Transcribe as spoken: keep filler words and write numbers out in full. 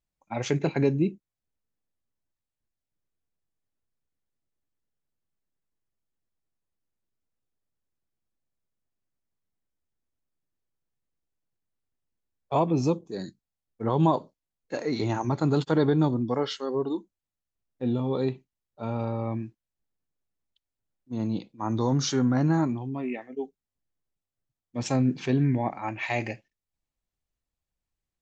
عارف انت الحاجات دي؟ اه بالظبط يعني. اللي هما يعني عامة ده الفرق بيننا وبين بره شوية برضو. اللي هو ايه، آم يعني ما عندهمش مانع ان هما يعملوا مثلا فيلم عن حاجة.